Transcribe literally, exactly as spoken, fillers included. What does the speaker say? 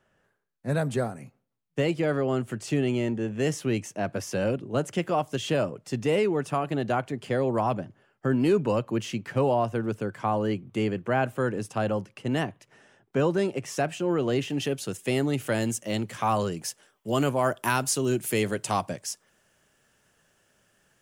And I'm Johnny. Thank you, everyone, for tuning in to this week's episode. Let's kick off the show. Today, we're talking to Doctor Carol Robin. Her new book, which she co-authored with her colleague David Bradford, is titled Connect, Building Exceptional Relationships with Family, Friends, and Colleagues, one of our absolute favorite topics.